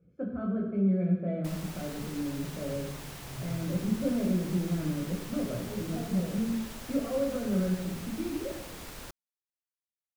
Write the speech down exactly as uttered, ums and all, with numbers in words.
It's a public thing you're going to say, unless it's private thing you're going to say. And if you put it in the D M, it's public. You always run the risk